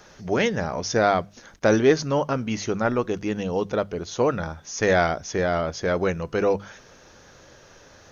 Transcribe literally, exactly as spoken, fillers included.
buena, o sea, tal vez no ambicionar lo que tiene otra persona sea, sea, sea bueno, pero